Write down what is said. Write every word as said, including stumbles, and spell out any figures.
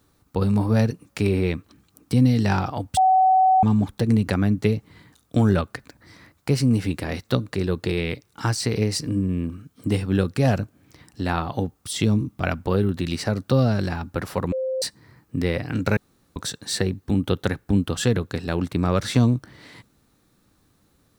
podemos ver que tiene la opción, llamamos técnicamente un locket. ¿Qué significa esto? Que lo que hace es mm, desbloquear la opción para poder utilizar toda la performance de Redbox seis punto tres punto cero, que es la última versión,